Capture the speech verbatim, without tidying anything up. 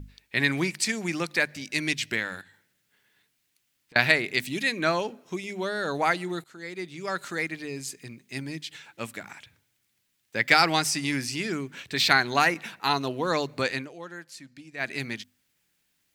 And in week two, we looked at the image bearer. That, hey, if you didn't know who you were or why you were created, you are created as an image of God. That God wants to use you to shine light on the world, but in order to be that image,